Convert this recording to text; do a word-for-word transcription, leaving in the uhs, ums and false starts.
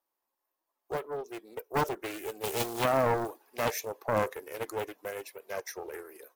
What will the weather be in the Inyo National Park and Integrated Management Natural Area?